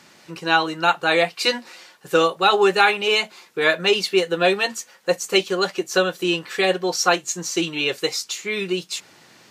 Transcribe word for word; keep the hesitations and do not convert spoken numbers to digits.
canal in that direction. I thought, well, we're down here, we're at Maysby at the moment, let's take a look at some of the incredible sights and scenery of this truly, truly